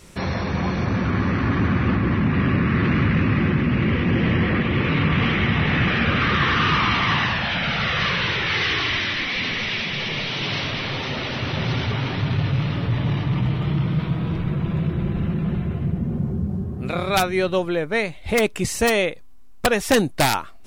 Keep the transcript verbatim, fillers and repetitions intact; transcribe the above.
Radio W G X C presenta